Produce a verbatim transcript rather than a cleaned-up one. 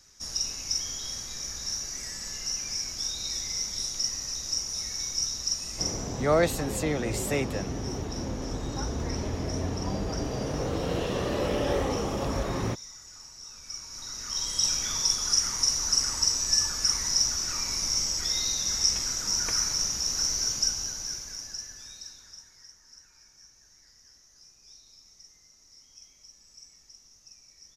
Yours sincerely, Satan.